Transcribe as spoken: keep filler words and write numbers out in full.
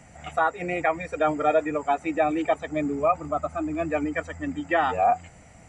Saat ini kami sedang berada di lokasi Jalan Lingkar segmen dua berbatasan dengan Jalan Lingkar segmen tiga. Ya.